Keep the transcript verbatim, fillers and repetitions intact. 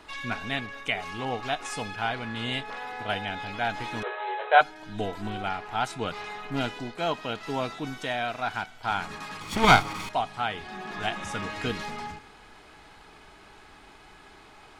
หนักแน่นแก่นโลกและส่งท้ายวันนี้รายงานทางด้านเทคโนโลยีนะครับโบกมือลาพาสเวิร์ดเมื่อ Google เปิดตัวกุญแจรหัสผ่านชั่วปลอดภัยและสนุกขึ้น